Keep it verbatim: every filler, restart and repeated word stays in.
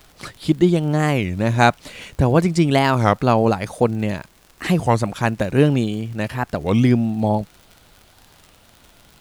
คิดได้ยังไงนะครับแต่ว่าจริงๆแล้วครับเราหลายคนเนี่ยให้ความสำคัญแต่เรื่องนี้นะครับแต่ว่าลืมมอง